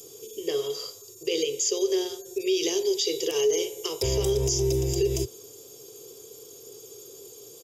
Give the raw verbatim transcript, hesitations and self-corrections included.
nach Bellinzona, Milano Centrale, Abfahrt fünf.